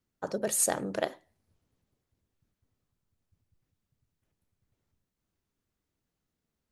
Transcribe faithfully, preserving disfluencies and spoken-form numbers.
per sempre.